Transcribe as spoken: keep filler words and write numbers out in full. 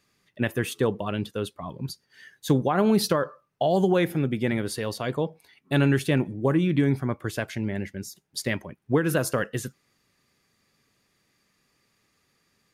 and if they're still bought into those problems. So why don't we start all the way from the beginning of a sales cycle and understand what are you doing from a perception management standpoint? Where does that start? Is it